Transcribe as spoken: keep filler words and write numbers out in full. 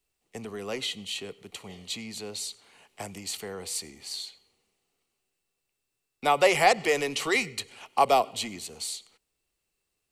in the relationship between Jesus and these Pharisees. Now, they had been intrigued about Jesus.